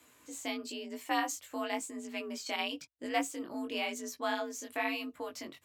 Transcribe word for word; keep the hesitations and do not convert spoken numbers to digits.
to send you the first four lessons of English Jade, the lesson audios, as well as a very important